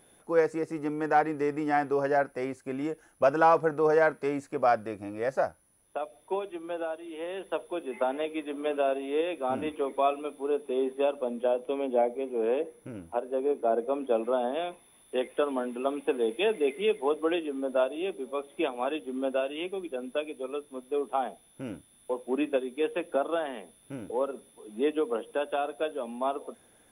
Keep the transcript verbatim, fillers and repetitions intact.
को ऐसी ऐसी जिम्मेदारी दे दी जाए दो हज़ार तेईस के लिए, बदलाव फिर दो हज़ार तेईस के बाद देखेंगे, ऐसा? सबको जिम्मेदारी है, सबको जिताने की जिम्मेदारी है। गांधी चौपाल में पूरे तेईस हजार पंचायतों में जाके जो है हर जगह कार्यक्रम चल रहे हैं, सेक्टर मंडलम से लेके। देखिए बहुत बड़ी जिम्मेदारी है, विपक्ष की हमारी जिम्मेदारी है, क्योंकि जनता के ज्वलंत मुद्दे उठाएं और पूरी तरीके से कर रहे हैं। और ये जो भ्रष्टाचार का जो हमारा